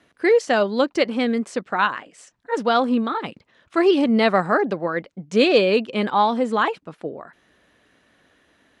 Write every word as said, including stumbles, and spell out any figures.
Crusoe looked at him in surprise, as well he might, for he had never heard the word dig in all his life before.